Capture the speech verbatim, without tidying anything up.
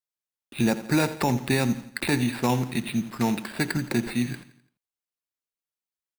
La plate-lanterne claviforme est une plante facultative